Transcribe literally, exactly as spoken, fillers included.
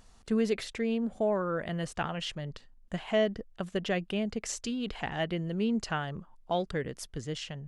To his extreme horror and astonishment, the head of the gigantic steed had, in the meantime, altered its position.